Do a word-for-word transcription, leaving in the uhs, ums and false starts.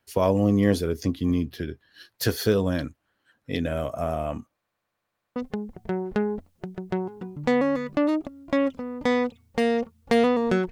following years that I think you need to to fill in, you know. Um,